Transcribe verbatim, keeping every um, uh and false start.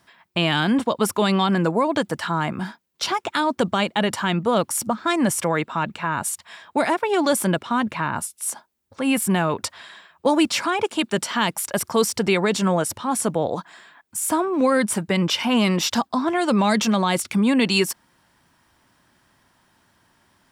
and what was going on in the world at the time, check out the Bite at a Time Books Behind the Story podcast, wherever you listen to podcasts. Please note, while we try to keep the text as close to the original as possible, some words have been changed to honor the marginalized communities